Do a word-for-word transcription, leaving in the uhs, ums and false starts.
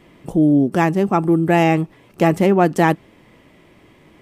ขู่การใช้ความรุนแรงการใช้วาจา